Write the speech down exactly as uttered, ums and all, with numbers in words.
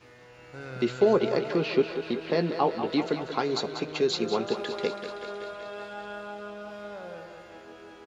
Before the actual shoot, he planned out the different kinds of pictures he wanted to take.